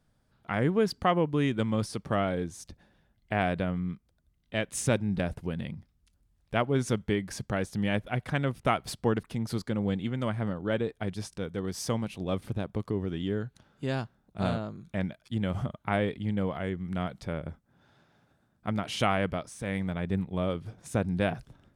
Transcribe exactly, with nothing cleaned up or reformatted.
I was probably the most surprised at um at Sudden Death winning. That was a big surprise to me. I I kind of thought Sport of Kings was going to win, even though I haven't read it. I just uh, there was so much love for that book over the year. Yeah. Uh, um, and you know, I you know I'm not uh, I'm not shy about saying that I didn't love Sudden Death.